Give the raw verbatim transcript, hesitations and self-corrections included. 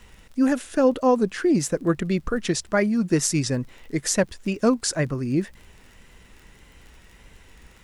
You have felled all the trees that were to be purchased by you this season, except the oaks, I believe."